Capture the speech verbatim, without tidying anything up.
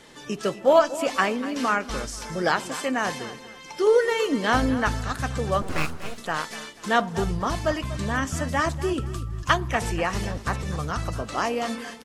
Ito po si Amy Marcos mula sa Senado. Tunay ngang nakakatuwang makita na bumabalik na sa dati ang kasiyahan ng ating mga kababayan